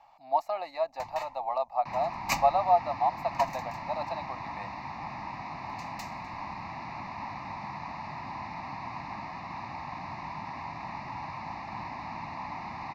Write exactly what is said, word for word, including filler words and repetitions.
ಮೊಸಳೆಯ ಜಠರದ ಒಳಭಾಗ ಬಲವಾದ ಮಾಂಸಖಂಡಗಳಿಂದ ರಚನೆಗೊಂಡಿವೆ.